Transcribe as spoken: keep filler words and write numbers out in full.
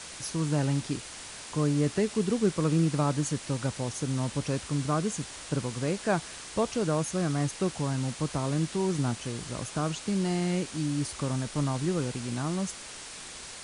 su zelenki, koji je tek u drugoj polovini dvadesetog, a posebno početkom dvadeset prvog veka, počeo da osvaja mesto kojemu po talentu, značaju zaostavštine i skoro neponovljivoj originalnost